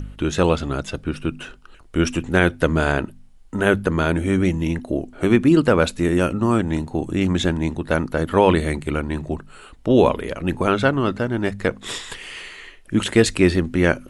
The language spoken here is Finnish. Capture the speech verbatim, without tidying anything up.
kehittyy sellaisena, että sä pystyt, pystyt näyttämään, näyttämään hyvin, niin kuin, hyvin viltävästi ja noin niin kuin ihmisen niin kuin tämän, tai roolihenkilön niin kuin puolia. Niin kuin hän sanoi, että hänen ehkä yksi keskeisimpiä